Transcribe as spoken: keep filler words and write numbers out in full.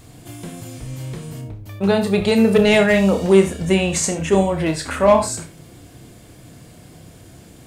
I'm going to begin the veneering with the Saint George's Cross.